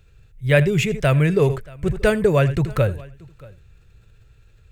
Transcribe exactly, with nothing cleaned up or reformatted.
या दिवशी तामिळ लोक पुत्तांड वालतुक्कल